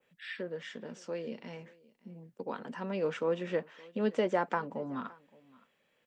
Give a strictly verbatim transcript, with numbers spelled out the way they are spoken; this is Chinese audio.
是的，是的，所以哎，嗯，不管了，他们有时候就是因为在家办公嘛，